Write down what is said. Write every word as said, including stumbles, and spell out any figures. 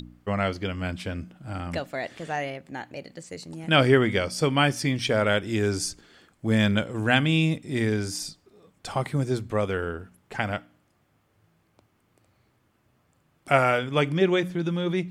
one I was going to mention. Um, go for it, because I have not made a decision yet. No, here we go. So my scene shout out is when Remy is talking with his brother kind of uh, like midway through the movie.